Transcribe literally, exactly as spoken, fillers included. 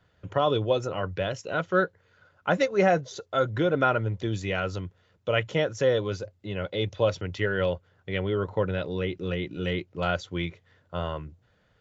It probably wasn't our best effort. I think we had a good amount of enthusiasm, but I can't say it was, you know, A plus material. Again, we were recording that late, late, late last week. Um,